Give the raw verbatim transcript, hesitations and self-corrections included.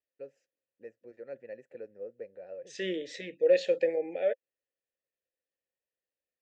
los les pusieron al final es que los nuevos Vengadores. Sí, sí, por eso tengo... a ver,